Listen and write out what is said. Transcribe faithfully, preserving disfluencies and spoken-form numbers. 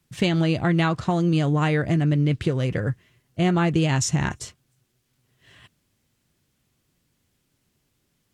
family are now calling me a liar and a manipulator. Am I the asshat?